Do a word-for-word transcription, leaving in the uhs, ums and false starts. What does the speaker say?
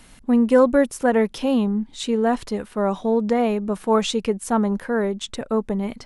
When Gilbert's letter came, she left it for a whole day before she could summon courage to open it.